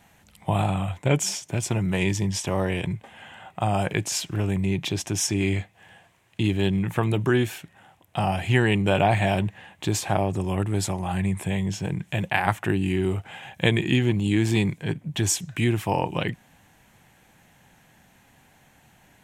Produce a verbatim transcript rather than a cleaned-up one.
Wow, that's that's an amazing story, and uh, it's really neat just to see, even from the brief uh, hearing that I had, just how the Lord was aligning things and, and after you, and even using it, just beautiful, like